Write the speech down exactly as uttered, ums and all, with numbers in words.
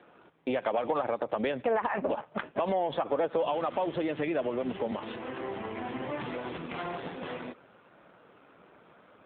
Y acabar con las ratas también. Claro. Bueno, vamos a por eso a una pausa y enseguida volvemos con más.